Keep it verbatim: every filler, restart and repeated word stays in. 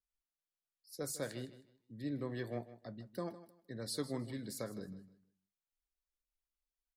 Sassari, ville d'environ habitants, est la seconde ville de Sardaigne.